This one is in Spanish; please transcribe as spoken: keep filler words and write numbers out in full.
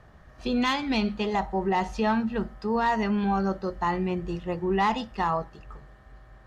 Finalmente, la población fluctúa de un modo totalmente irregular y caótico.